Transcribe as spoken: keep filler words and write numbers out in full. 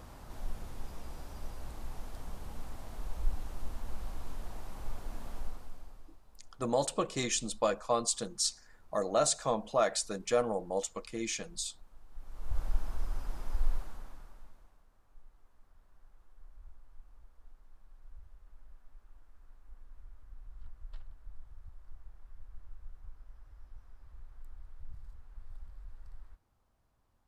The multiplications by constants are less complex than general multiplications.